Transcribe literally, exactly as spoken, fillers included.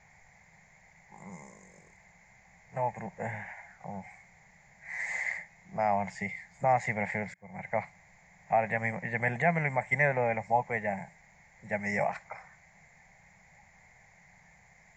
No, otro. Eh, oh. No, bueno, sí. No, sí, prefiero el supermercado. Ahora ya me, ya me, ya me lo imaginé de lo de los mocos y ya, ya me dio asco.